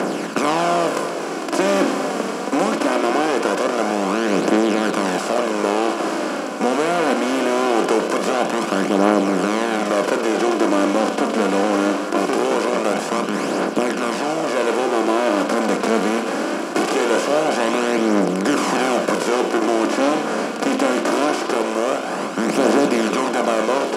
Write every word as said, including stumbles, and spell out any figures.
Genre, tu sais, moi, quand ma mère était en train de mourir, puis j'étais enfant, là, mon meilleur ami, là, on était pas dit en plus quand il a mourir, on a fait des jours de ma mort tout le long, là, en trois jours de fois. Donc, dans le fond, j'allais voir ma mère en train de crever, puis que le soir, j'en ai deux frères, on peut dire, puis mon chum, qui est un croche comme moi, il faisait des jours de ma mort.